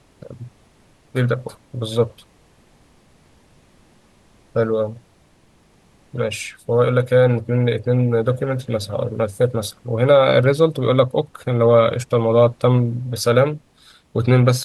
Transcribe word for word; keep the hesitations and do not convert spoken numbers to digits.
نبدأ. بالظبط. حلو أوي. ماشي، فهو يقول لك ايه ان اتنين اتنين دوكيمنت مثلا او ملفات مثلا، وهنا الريزلت بيقول لك اوك اللي هو قشطة، الموضوع تم بسلام، واتنين بس